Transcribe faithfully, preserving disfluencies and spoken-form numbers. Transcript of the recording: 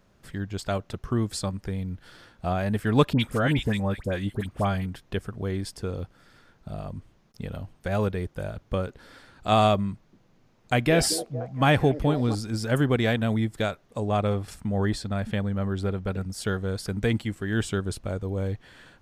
if you're just out to prove something, uh, and if you're looking for anything like that, you can find different ways to, um, you know, validate that. But um, I guess my whole point was, is everybody I know, we've got a lot of Maurice and I family members that have been in the service, and thank you for your service, by the way.